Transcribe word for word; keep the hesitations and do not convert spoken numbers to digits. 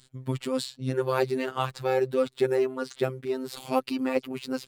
بہٕ چھُس ینہٕ واجنہِ آتھوارِ دۄہ چنئی منٛز چیمپئنز ہاکی میچ وٕچھنس